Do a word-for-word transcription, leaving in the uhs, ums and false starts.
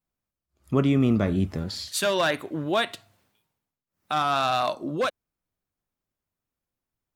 What do you mean by ethos? So, like, what, uh, what